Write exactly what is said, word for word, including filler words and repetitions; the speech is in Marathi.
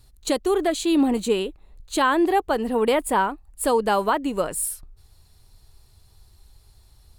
चतुर्दशी म्हणजे चांद्र पंधरवड्याचा चौदावा दिवस.